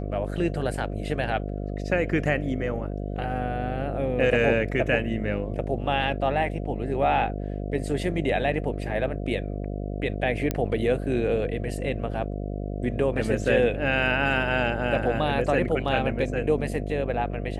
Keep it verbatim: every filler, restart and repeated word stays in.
แบบว่าคลื่นโทรศัพท์อย่างนี้ใช่ไหมครับใช่คือแทนอีเมลอ่ะอ่าเออเออคือแทนอีเมลแต่ผมมาตอนแรกที่ผมรู้สึกว่าเป็นโซเชียลมีเดียแรกที่ผมใช้แล้วมันเปลี่ยนเปลี่ยนแปลงชีวิตผมไปเยอะคือเออ เอ็ม เอส เอ็น มั้งครับ Windows Messenger อ่าๆๆแต่ผมมาตอนที่ผมมามันเป็น Windows Messenger ไปแล้วมันไม่ใช่